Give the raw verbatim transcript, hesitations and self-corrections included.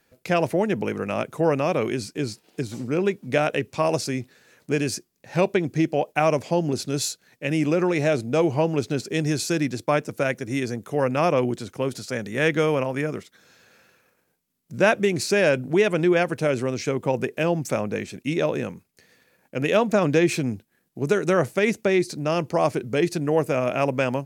California, believe it or not, Coronado is is is really got a policy that is helping people out of homelessness, and he literally has no homelessness in his city, despite the fact that he is in Coronado, which is close to San Diego and all the others. That being said, we have a new advertiser on the show called the Elm Foundation, E L M. And the Elm Foundation, well, they're, they're a faith-based nonprofit based in North uh, Alabama.